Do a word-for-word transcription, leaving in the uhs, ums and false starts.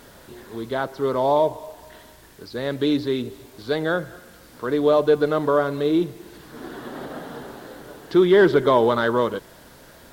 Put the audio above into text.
We got through it all. The Zambezi Zinger pretty well did the number on me two years ago when I wrote it.